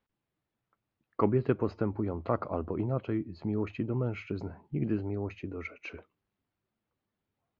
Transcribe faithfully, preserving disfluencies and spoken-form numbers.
Kobiety postępują tak albo inaczej z miłości do mężczyzn, nigdy z miłości do rzeczy.